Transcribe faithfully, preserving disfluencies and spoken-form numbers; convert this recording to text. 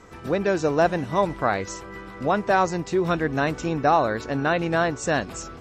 Windows eleven home price, one thousand two hundred nineteen dollars and ninety-nine cents.